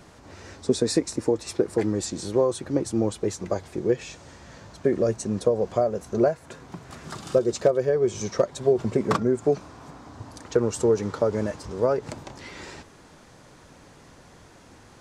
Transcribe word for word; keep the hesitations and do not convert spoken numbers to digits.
It's also sixty forty split form rear seats as well, so you can make some more space in the back if you wish. It's boot lighting and twelve volt power outlet to the left. Luggage cover here, which is retractable, completely removable. General storage and cargo net to the right.